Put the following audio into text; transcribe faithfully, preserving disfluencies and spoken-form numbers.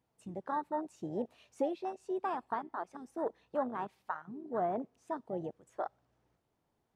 情的高峰期，随身携带环保酵素，用来防蚊，效果也不错。